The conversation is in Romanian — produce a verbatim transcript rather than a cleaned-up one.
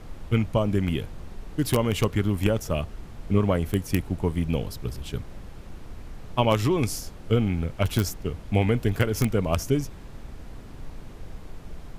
în pandemie. Câți oameni și-au pierdut viața în urma infecției cu covid nouăsprezece. Am ajuns în acest moment în care suntem astăzi